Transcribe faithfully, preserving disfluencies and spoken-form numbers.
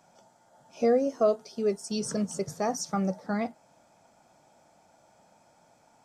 Harry hoped he would see some success from the current